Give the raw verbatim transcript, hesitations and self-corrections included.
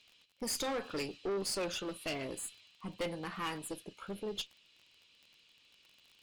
Historically, all social affairs had been in the hands of the privileged